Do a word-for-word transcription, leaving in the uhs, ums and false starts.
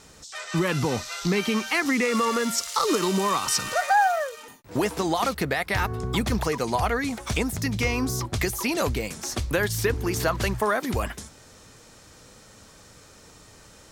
Red Bull, making everyday moments a little more awesome. With the Loto-Quebec app, you can play the lottery, instant games, casino games. There's simply something for everyone.